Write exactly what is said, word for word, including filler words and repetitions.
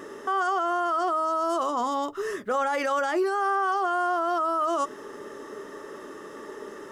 ロライロライラ